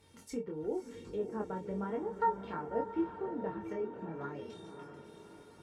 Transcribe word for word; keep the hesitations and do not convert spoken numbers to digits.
සිදු වූ ඒකාබද්ධ මරණ සංඛ්‍යාව පිරිපුන් දහස ඉක්මවයි.